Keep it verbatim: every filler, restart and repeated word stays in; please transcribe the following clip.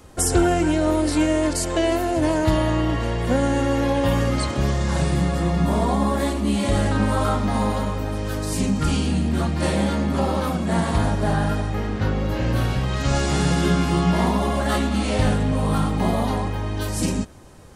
Sueños y esperanzas. Hay un rumor en mi amor, sin ti no tengo nada. Hay un rumor en mi amor, sin